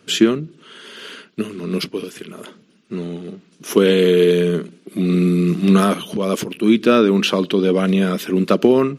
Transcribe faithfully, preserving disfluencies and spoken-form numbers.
No, no, no os puedo decir nada. No, fue un, una jugada fortuita de un salto de Bania a hacer un tapón.